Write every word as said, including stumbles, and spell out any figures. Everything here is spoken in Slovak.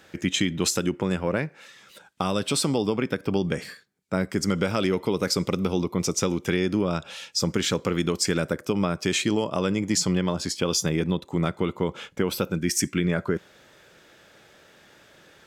tyči dostať úplne hore. Ale čo som bol dobrý, tak to bol beh. Tak keď sme behali okolo, tak som predbehol dokonca celú triedu a som prišiel prvý do cieľa, tak to ma tešilo, ale nikdy som nemal asi z telesnej jednotku, nakoľko tie ostatné disciplíny, ako je